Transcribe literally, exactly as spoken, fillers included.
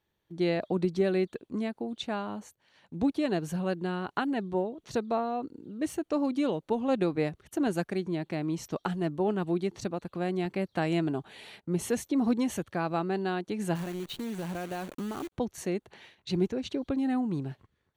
je oddělit nějakou část, buď je nevzhledná, anebo třeba by se to hodilo pohledově. Chceme zakrýt nějaké místo, anebo navodit třeba takové nějaké tajemno. My se s tím hodně setkáváme na těch zahraničních zahradách. Mám pocit, že my to ještě úplně neumíme.